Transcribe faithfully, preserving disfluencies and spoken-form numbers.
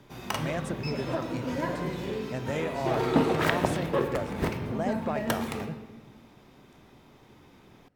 emancipated from Egypt, and they are crossing the desert, led by God.